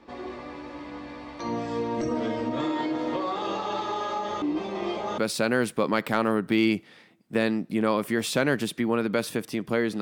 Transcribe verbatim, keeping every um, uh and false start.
Best centers, but my counter would be then, you know, if your center, just be one of the best fifteen players in